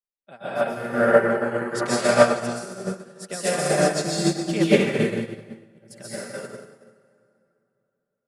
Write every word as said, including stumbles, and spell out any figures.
Uh, Scout. Scout. Champion.